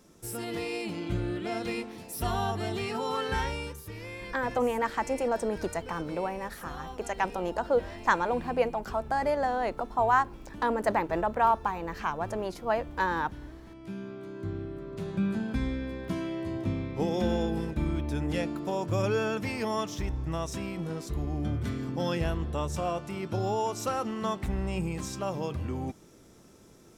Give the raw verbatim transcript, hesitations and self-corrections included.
ตรงนี้นะคะจริงๆเราจะมีกิจกรรมด้วยนะคะกิจกรรมตรงนี้ก็คือสามารถลงทะเบียนตรงเคาน์เตอร์ได้เลยก็เพราะว่าเออมันจะแบ่งเป็นรอบๆไปนะคะว่าจะมีช่วยGutten gikk på gulvet og skitna sine sko Og jenta satt i båsen og knisla og lo